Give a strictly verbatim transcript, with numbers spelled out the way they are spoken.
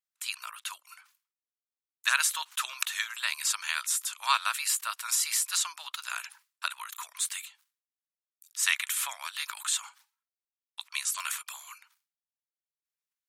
Tinnar och Torn. Det hade stått tomt hur länge som helst och alla visste att den sista som bodde där hade varit konstig. Säkert farlig också. Åtminstone för barn.